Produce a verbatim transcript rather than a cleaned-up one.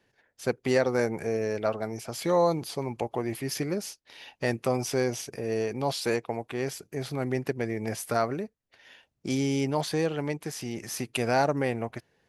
se pierden eh, la organización, son un poco difíciles. Entonces, eh, no sé, como que es, es un ambiente medio inestable y no sé realmente si, si quedarme en lo que